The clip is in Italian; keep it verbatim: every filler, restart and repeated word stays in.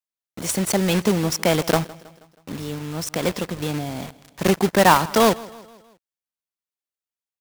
essenzialmente uno scheletro, quindi uno scheletro che viene recuperato